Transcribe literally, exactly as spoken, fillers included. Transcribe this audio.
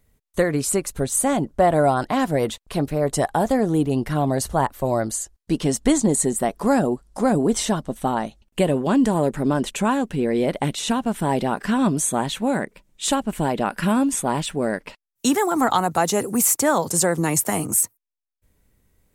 thirty-six percent better on average compared to other leading commerce platforms. Because businesses that grow, grow with Shopify. Get a one dollar per month trial period at shopify.com slash work. Shopify.com slash work. Even when we're on a budget, we still deserve nice things.